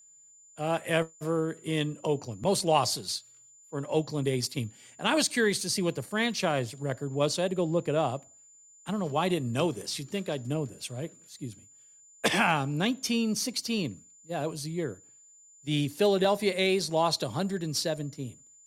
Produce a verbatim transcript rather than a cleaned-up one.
uh, ever in Oakland, most losses for an Oakland A's team. And I was curious to see what the franchise record was, so I had to go look it up. I don't know why I didn't know this. You'd think I'd know this, right? Excuse me. nineteen sixteen. Yeah, that was the year. The Philadelphia A's lost one hundred seventeen.